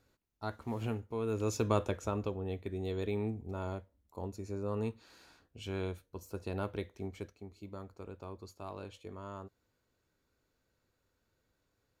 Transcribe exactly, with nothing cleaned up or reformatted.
ak môžem povedať za seba, tak sám tomu niekedy neverím na konci sezóny, že v podstate napriek tým všetkým chybám, ktoré to auto stále ešte má,